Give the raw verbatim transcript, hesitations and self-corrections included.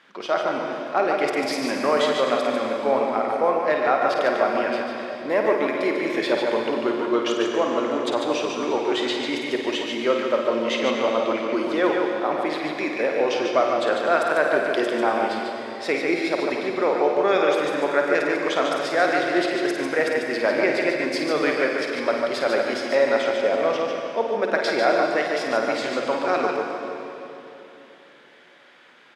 Κοσάχων, αλλά και στην συνεννόηση των αστυνομικών αρχών Ελλάδας και Αλβανίας. Νέα προκλητική επίθεση από τον Τούρκο Υπουργό Εξωτερικών Μελβούτ Τσαβούσογλου, ο οποίος ισχυρίστηκε πως η κυριότητα των νησιών του Ανατολικού Αιγαίου αμφισβητείται όσο υπάρχουν σε αυτά στρατιωτικές δυνάμεις. Σε ειδήσεις από την Κύπρο, ο πρόεδρος της Δημοκρατίας Νίκος Αναστασιάδης βρίσκεται στην Πρέστη της Γαλλίας για την Σύνοδο υπέρ της κλιματικής αλλαγής Ένας Ωκεανός, όπου μεταξύ άλλων θα έχει συναντήσεις με τον Γάλλο